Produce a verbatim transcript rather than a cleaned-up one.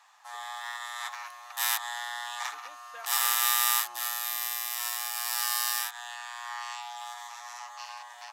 So this sounds like a